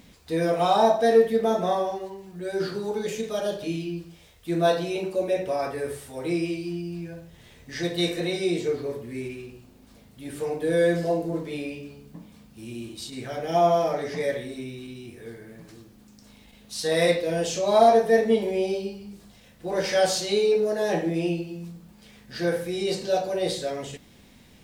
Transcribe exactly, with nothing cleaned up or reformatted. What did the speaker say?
Te rappelles-tu, maman, le jour où je suis parti, tu m'as dit ne commets pas de folie. Je t'écris aujourd'hui, du fond de mon gourbi, ici en Algérie. C'est un soir vers minuit, pour chasser mon ennui, je fis la connaissance